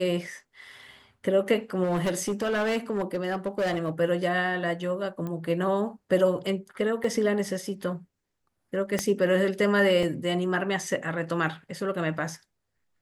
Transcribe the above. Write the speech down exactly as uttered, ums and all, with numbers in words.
es- creo que como ejercito a la vez como que me da un poco de ánimo, pero ya la yoga como que no, pero en- creo que sí la necesito, creo que sí, pero es el tema de, de animarme a, hacer- a retomar, eso es lo que me pasa.